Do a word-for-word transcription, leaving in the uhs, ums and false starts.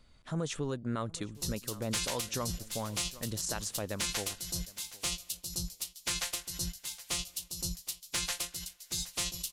How much will it amount to to make your bandits all drunk with wine and to satisfy them full?